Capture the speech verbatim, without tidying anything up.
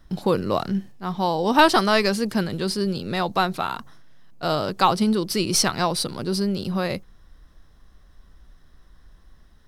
混乱。然后我还有想到一个是可能就是你没有办法呃搞清楚自己想要什么，就是你会